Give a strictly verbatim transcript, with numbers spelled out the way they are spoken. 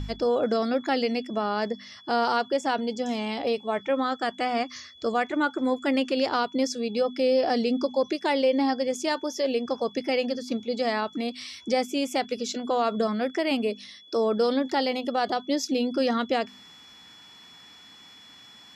तो डाउनलोड कर लेने के बाद आपके सामने जो है एक वाटर मार्क आता है। तो वाटर मार्क रिमूव करने के लिए आपने उस वीडियो के लिंक को कॉपी कर लेना है। अगर जैसे आप उस लिंक को कॉपी करेंगे तो सिंपली जो है आपने जैसे इस एप्लीकेशन को आप डाउनलोड करेंगे तो डाउनलोड कर लेने के बाद आपने उस लिंक को यहाँ पे